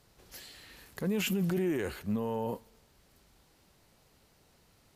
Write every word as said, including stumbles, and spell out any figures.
Конечно, грех, но